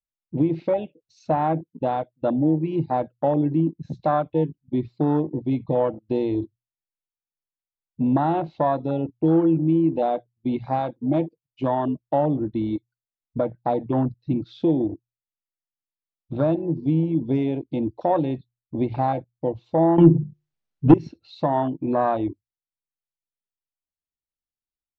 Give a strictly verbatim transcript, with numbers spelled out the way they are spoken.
We felt sad that the movie had already started before we got there. My father told me that we had met John already, but I don't think so. When we were in college, we had performed this song live.